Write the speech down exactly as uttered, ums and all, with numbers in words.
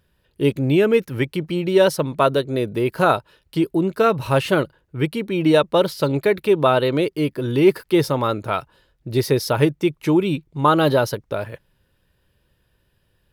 एक नियमित विकिपीडिया संपादक ने देखा कि उनका भाषण विकिपीडिया पर संकट के बारे में एक लेख के समान था, जिसे साहित्यिक चोरी माना जा सकता है।